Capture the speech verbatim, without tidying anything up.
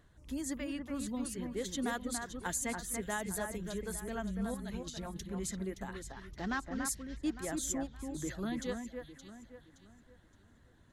quinze veículos vão ser destinados às sete cidades atendidas pela nona região de Polícia Militar: Canápolis, Ipiaçu, Uberlândia,